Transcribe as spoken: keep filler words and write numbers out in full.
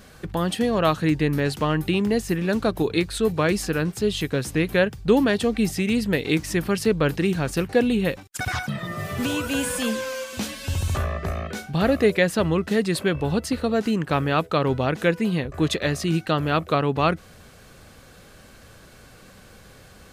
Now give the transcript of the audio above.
पांचवें और आखिरी दिन मेजबान टीम ने श्रीलंका को एक सौ बाईस रन से शिकस्त देकर दो मैचों की सीरीज में एक सिफर से बढ़तरी हासिल कर ली है। बीबीसी। भारत एक ऐसा मुल्क है जिसमें बहुत सी खवातीन कामयाब कारोबार करती हैं। कुछ ऐसी ही कामयाब कारोबार